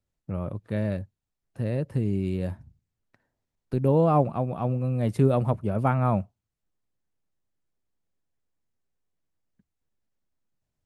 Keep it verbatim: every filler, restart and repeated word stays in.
Rồi, ok. Thế thì tôi đố ông, ông ông ngày xưa ông học giỏi văn không?